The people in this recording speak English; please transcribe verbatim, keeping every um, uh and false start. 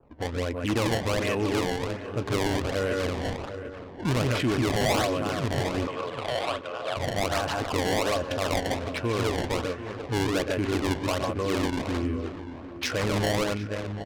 Like you don't fight over a gold hair. Like you would fall in that morning. Oh, I had to go all that on my tour, but let that do the responsibility to train more and then